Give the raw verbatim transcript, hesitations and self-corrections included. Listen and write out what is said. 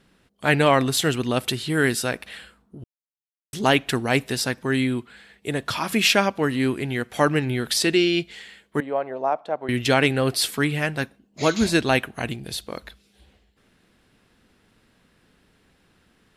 I know our listeners would love to hear is like, what was it like to write this? Like, were you in a coffee shop? Were you in your apartment in New York City? Were you on your laptop? Were you jotting notes freehand? Like, what was it like writing this book?